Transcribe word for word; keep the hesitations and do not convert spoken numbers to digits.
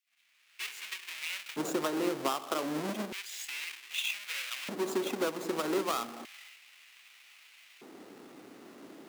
você vai levar para onde você estiver. Onde você estiver, você vai levar.